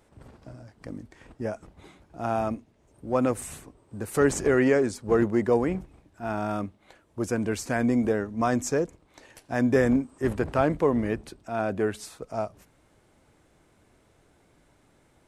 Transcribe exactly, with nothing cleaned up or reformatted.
uh, come in. Yeah. Um, one of the first area is where we're going, um, with understanding their mindset. And then, if the time permit, uh, there's uh,